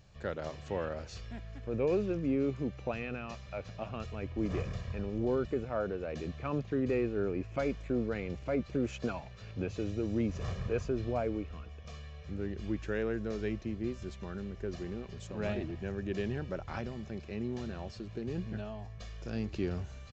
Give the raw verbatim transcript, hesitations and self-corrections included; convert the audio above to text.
cut out for us. For those of you who plan out a, a hunt like we did and work as hard as I did, come three days early, fight through rain, fight through snow, this is the reason. This is why we hunt. We trailered those A T Vs this morning because we knew it was so right. muddy we'd never get in here, but I don't think anyone else has been in here. No. Thank you.